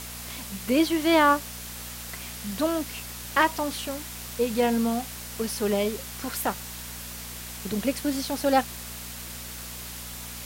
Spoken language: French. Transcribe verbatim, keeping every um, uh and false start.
des U V A. Donc attention également au soleil pour ça. Donc l'exposition solaire